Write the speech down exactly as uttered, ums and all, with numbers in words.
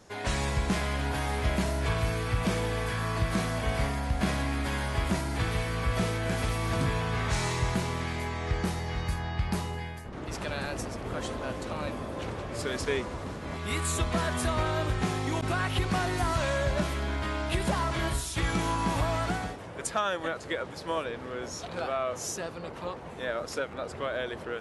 He's going to answer some questions about time. So is he. It's about time you're back in my life, 'cause I miss you. The time we had to get up this morning was about seven o'clock. Yeah, about seven. That's quite early for us.